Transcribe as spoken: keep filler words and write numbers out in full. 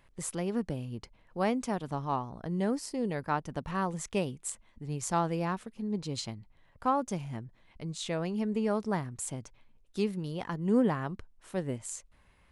The slave obeyed, went out of the hall, and no sooner got to the palace gates than he saw the African magician, called to him, and showing him the old lamp, said, "Give me a new lamp for this."